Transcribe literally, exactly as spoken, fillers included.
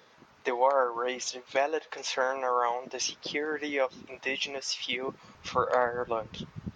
The war raised a valid concern around the security of indigenous fuel for Ireland.